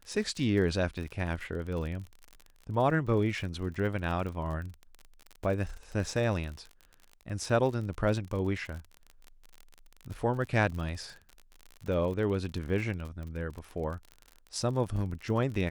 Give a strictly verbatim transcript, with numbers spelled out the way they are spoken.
Sixty years after the capture of Ilium, the modern Boeotians were driven out of Arne by the Thessalians and settled in the present Boeotia, the former Cadmeis, though there was a division of them there before, some of whom joined the